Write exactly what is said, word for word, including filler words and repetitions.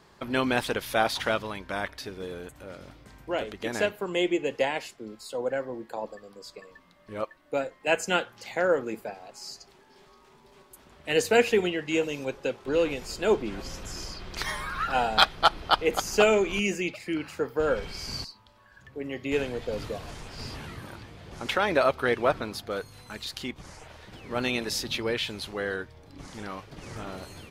I have no method of fast traveling back to the, uh, right, the beginning. Except for maybe the dash boots or whatever we call them in this game. Yep. But that's not terribly fast. And especially when you're dealing with the brilliant snow beasts, uh, it's so easy to traverse when you're dealing with those guys. Yeah. I'm trying to upgrade weapons, but I just keep running into situations where, you know, uh,